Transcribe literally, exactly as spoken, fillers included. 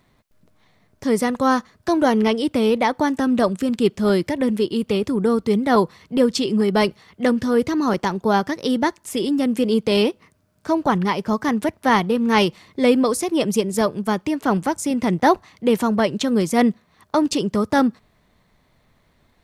Thời gian qua, Công đoàn ngành y tế đã quan tâm động viên kịp thời các đơn vị y tế thủ đô tuyến đầu điều trị người bệnh, đồng thời thăm hỏi tặng quà các y bác sĩ, nhân viên y tế. Không quản ngại khó khăn vất vả đêm ngày, lấy mẫu xét nghiệm diện rộng và tiêm phòng vaccine thần tốc để phòng bệnh cho người dân. Ông Trịnh Tố Tâm,